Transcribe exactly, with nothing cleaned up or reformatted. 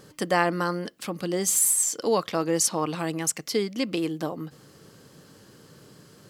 Där man från polis och åklagares håll har en ganska tydlig bild om